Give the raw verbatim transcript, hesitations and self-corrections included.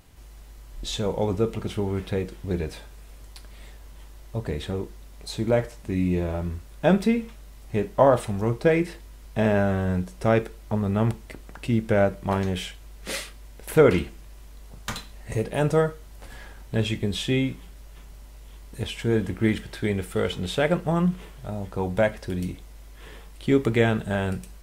so all the duplicates will rotate with it. Okay, so select the um, empty, hit R from rotate, and type on the num keypad minus thirty. Hit enter. And as you can see, there's thirty degrees between the first and the second one. I'll go back to the cube again and